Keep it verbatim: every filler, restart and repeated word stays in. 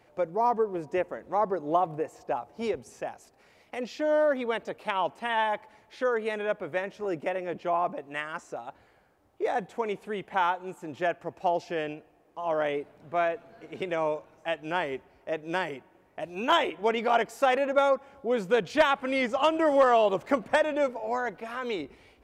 But Robert was different. Robert loved this stuff. He obsessed. And sure, he went to Caltech. Sure, he ended up eventually getting a job at NASA. He had twenty-three patents in jet propulsion. All right, but, you know, at night, at night, at night, what he got excited about was the Japanese underworld of competitive origami.